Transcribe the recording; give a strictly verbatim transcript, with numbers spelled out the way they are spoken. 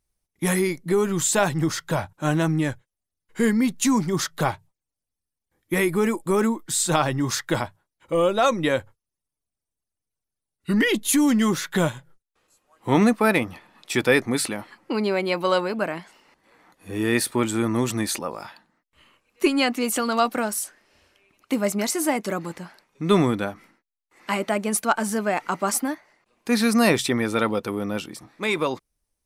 Я ей говорю Санюшка, а она мне э, Митюнюшка. Я ей говорю, говорю Санюшка, а она мне Митюнюшка. Умный парень, читает мысли. У него не было выбора. Я использую нужные слова. Ты не ответил на вопрос. Ты возьмешься за эту работу? Думаю, да. А это агентство АЗВ опасно? Ты же знаешь, чем я зарабатываю на жизнь. Мейбл,